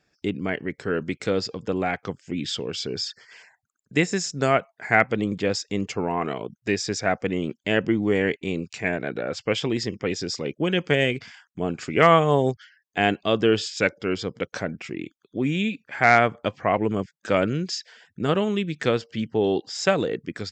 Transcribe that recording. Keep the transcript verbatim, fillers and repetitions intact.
it might recur because of the lack of resources. This is not happening just in Toronto. This is happening everywhere in Canada, especially in places like Winnipeg, Montreal, and other sectors of the country. We have a problem of guns, not only because people sell it, because